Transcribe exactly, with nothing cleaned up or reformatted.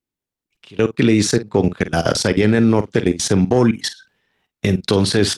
Creo que le dicen congeladas, allá en el norte le dicen bolis. Entonces,